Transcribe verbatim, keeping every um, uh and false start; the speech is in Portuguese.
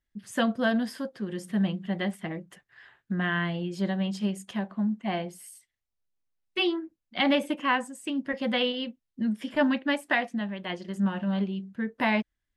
São planos futuros também para dar certo, mas geralmente é isso que acontece. Sim, é nesse caso sim, porque daí fica muito mais perto, na verdade, eles moram ali por perto.